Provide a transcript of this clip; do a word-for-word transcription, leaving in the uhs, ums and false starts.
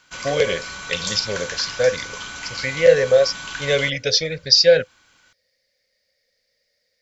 Fuera el mismo depositario sufriría además inhabilitación especial